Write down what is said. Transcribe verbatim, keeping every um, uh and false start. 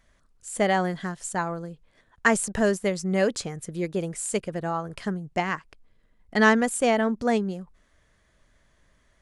said Ellen half sourly. "I suppose there's no chance of your getting sick of it all and coming back. And I must say I don't blame you."